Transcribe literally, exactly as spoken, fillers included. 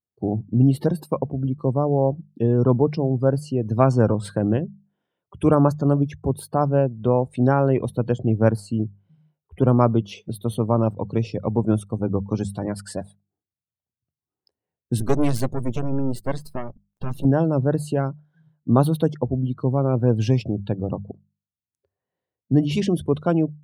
ministerstwo opublikowało roboczą wersję dwa zero schemy, która ma stanowić podstawę do finalnej, ostatecznej wersji, która ma być stosowana w okresie obowiązkowego korzystania z Ksef. Zgodnie z zapowiedziami ministerstwa, ta finalna wersja ma zostać opublikowana we wrześniu tego roku. Na dzisiejszym spotkaniu